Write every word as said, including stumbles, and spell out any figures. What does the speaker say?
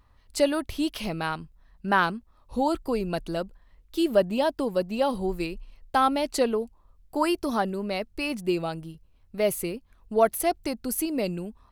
ਚੱਲੋ ਠੀਕ ਹੈ ਮੈਮ, ਮੈਮ ਹੋਰ ਕੋਈ ਮਤਲਬ ਕਿ ਵਧੀਆ ਤੋਂ ਵਧੀਆ ਹੋਵੇ ਤਾਂ ਮੈਂ ਚੱਲੋ ਕੋਈ ਤੁਹਾਨੂੰ ਮੈਂ ਭੇਜ ਦੇਵਾਂਗੀ, ਵੈਸੇ ਵਟਸਐਪ 'ਤੇ ਤੁਸੀਂ ਮੈਨੂੰ